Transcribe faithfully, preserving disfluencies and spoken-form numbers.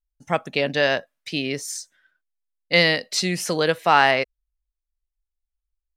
propaganda piece uh, to solidify